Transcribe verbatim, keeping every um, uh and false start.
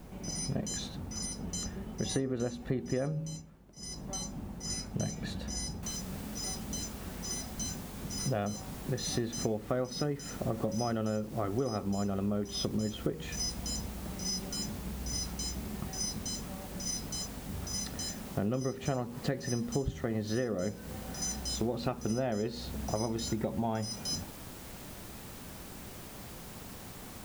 Next. Receivers S P P M. Next. Now this is for failsafe. I've got mine on a, I will have mine on a mode sub-mode switch. Now number of channels detected in pulse train is zero. So what's happened there is, I've obviously got my